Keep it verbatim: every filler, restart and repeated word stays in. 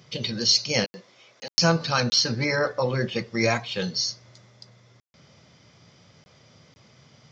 to the skin, and sometimes severe allergic reactions.